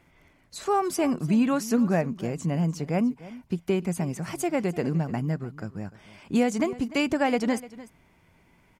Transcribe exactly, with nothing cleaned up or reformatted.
수험생 위로송과 함께 지난 한 주간 빅데이터 상에서 화제가 됐던 음악 만나볼 거고요. 이어지는 빅데이터가 알려주는